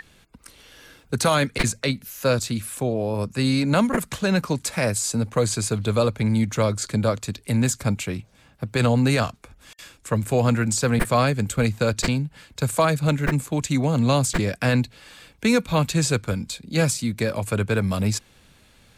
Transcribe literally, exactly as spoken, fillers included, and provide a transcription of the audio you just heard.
The time is eight thirty-four. The number of clinical tests in the process of developing new drugs conducted in this country have been on the up, from four hundred seventy-five in twenty thirteen to five hundred forty-one last year. And being a participant, yes, you get offered a bit of money.